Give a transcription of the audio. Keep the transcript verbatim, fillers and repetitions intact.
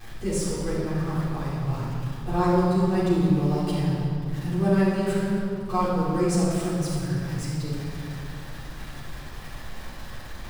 This will break my heart by and by, but I will do my duty while I can, and when I leave her, God will raise up friends for her as he did.